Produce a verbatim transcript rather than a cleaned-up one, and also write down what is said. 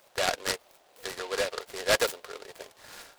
that, make bigger, whatever. Okay, that doesn't prove anything.